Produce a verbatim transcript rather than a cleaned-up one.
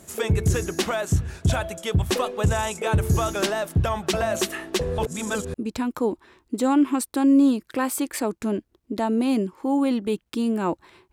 Finger to the press. Tried to give a fuck, but I ain't got a fuck left. I'm blessed. बिथांखौ जन हस्टननि classic सावथुन the men who will be किंआव